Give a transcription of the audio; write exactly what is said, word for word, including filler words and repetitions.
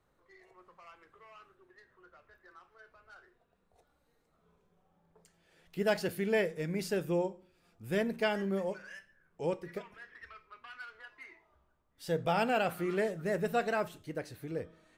Ότι με το παραμικρό, αν του μιλήσουμε τα τέτοια, να πούμε πανάρι. Κοίταξε φίλε, εμείς εδώ δεν κάνουμε ό,τι... Σε μπάναρα φίλε, δεν δε θα γράψω. Κοίταξε φίλε,